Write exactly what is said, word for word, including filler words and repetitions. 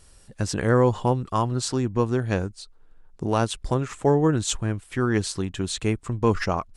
As an arrow hummed ominously above their heads, the lads plunged forward and swam furiously to escape from bowshot.